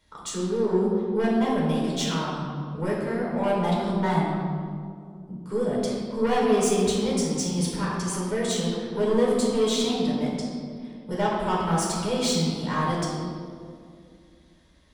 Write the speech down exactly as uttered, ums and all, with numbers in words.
True will never make a charm, worker, or medical man. Good, whoever is intermittent in his practice of virtue will live to be ashamed of it. Without prognostication, he added,